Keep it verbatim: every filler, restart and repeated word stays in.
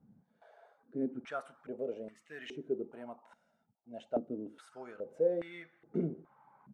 където част от привържениците решиха да приемат нещата в свои ръце и